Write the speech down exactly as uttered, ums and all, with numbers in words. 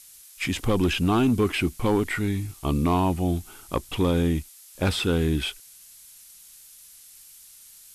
She's published nine books of poetry, a novel, a play, essays,